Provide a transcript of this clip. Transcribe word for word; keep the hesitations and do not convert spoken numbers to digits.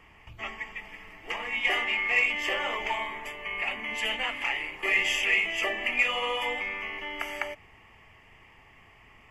我要你陪着我，看着那海龟水中游。